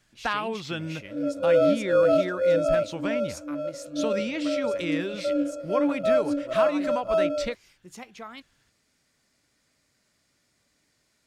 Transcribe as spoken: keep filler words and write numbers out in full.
thousand a year here in Pennsylvania. So the issue is, what do we do? How do you come up with a tick? The tech giant